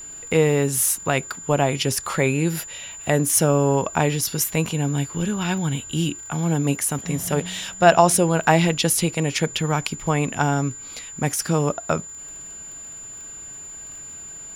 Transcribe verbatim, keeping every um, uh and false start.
is like what I just crave. And so I just was thinking, I'm like, what do I want to eat? I want to make something. Mm-hmm. So, but also when I had just taken a trip to Rocky Point, um, Mexico, uh,